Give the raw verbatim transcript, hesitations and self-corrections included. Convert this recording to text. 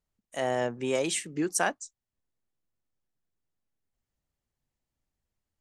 آه بيعيش في بيوت ساعات.